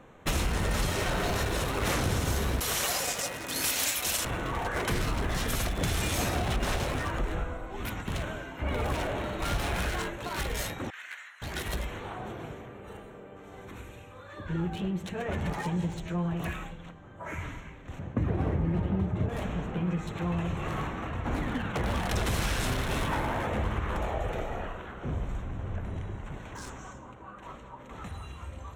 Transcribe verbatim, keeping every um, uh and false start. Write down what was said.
Blue team's turret has been destroyed. Blue team's turret has been destroyed.